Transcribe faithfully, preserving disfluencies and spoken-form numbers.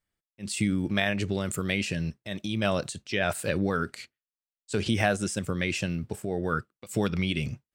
into manageable information and email it to Jeff at work. So he has this information before work, before the meeting.